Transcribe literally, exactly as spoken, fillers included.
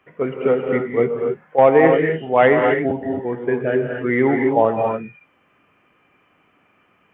culture people foraged wild food sources and grew on